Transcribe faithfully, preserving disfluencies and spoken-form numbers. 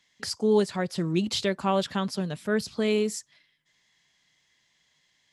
school, it's hard to reach their college counselor in the first place.